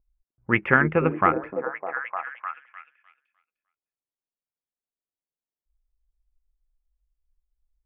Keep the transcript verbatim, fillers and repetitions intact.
Return to the front.